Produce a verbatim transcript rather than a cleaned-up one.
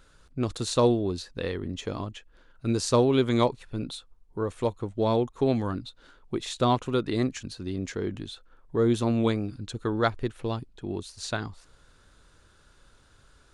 Not a soul was there in charge, and the sole living occupants were a flock of wild cormorants which, startled at the entrance of the intruders, rose on wing and took a rapid flight towards the south.